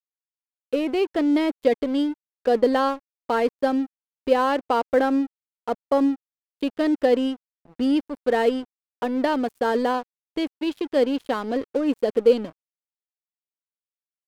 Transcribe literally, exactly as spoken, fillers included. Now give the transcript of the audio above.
एह्दे कन्नै चटनी, कदला, पायसम, पयार papadum, appam, chicken curry, beef fry, अंडा मसाला ते फिश करी शामल होई सकदे न।